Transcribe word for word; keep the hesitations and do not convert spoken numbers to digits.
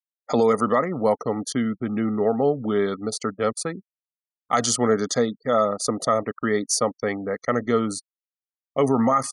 Hello, everybody. Welcome to The New Normal with Mister Dempsey. I just wanted to take uh, some time to create something that kind of goes over my